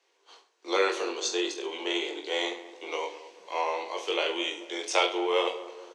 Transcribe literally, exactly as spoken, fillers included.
learn from the mistakes that we made in the game. You know, um, I feel like we didn't tackle well.